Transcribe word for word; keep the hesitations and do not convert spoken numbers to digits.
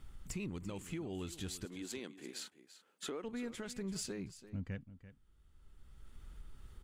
Teen with no fuel is just a museum piece. So it'll be interesting to see. Okay. Okay.